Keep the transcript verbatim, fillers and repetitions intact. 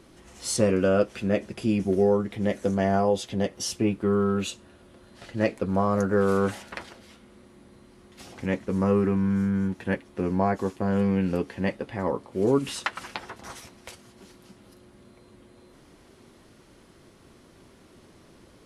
set it up, connect the keyboard, connect the mouse, connect the speakers, connect the monitor, connect the modem, connect the microphone, they'll connect the power cords.